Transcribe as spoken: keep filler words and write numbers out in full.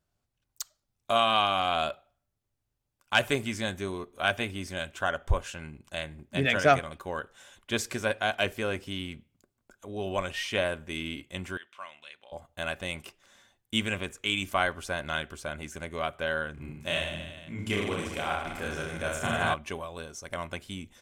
Uh, I think he's gonna do. I think he's gonna try to push and and, and try to so? get on the court, just because I I feel like he will want to shed the injury prone label, and I think even if it's eighty-five percent, ninety percent, he's gonna go out there and and get what he's got, because I think that's kind of how Joel is. Like, I don't think he